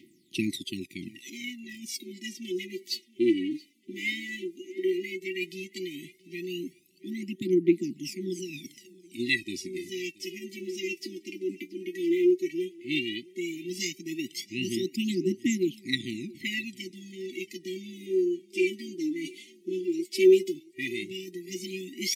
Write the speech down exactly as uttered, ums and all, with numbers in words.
ਚਾਲ ਸੌ ਚਾਲ ਕੇ ਇਹ ਮੈਂ ਸਕੂਲ ਦੇ ਜ਼ਮਾਨੇ ਵਿੱਚ ਮੈਂ ਪੁਰਾਣੇ ਜਿਹੜੇ ਗੀਤ ਨੇ ਯਾਨੀ ਉਹਨਾਂ ਦੀ ਪੈਰੋਡੀ ਕਰਦੀ ਸੀ ਮਜ਼ਾਕ ਲਿਖਦੇ ਸੀ ਮਜ਼ਾਕ ਚ ਹਾਂਜੀ ਮਜ਼ਾਕ ਚ ਮਤਲਬ ਉਲਟੀ ਪੁਲਟੀ ਗਾਣੇ ਉਹ ਕਰਨਾ ਤੇ ਮਜ਼ਾਕ ਦੇ ਵਿੱਚ ਉੱਥੋਂ ਲੱਗਦੇ ਪੈ ਗਏ ਫਿਰ ਜਦੋਂ ਇੱਕ ਦਿਨ ਚੇਂਜ ਹੁੰਦੇ ਨੇ ਛੇਵੀਂ ਤੋਂ ਬਾਅਦ ਗਜ਼ਲਾਂ